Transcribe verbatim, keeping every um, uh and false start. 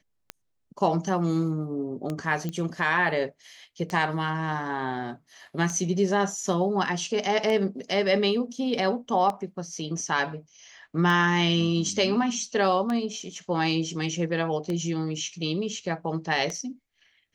conta um, um caso de um cara que tá numa uma civilização, acho que é, é, é, é meio que é utópico, assim, sabe? Mas tem Uhum. umas tramas, tipo, umas, umas reviravoltas de uns crimes que acontecem.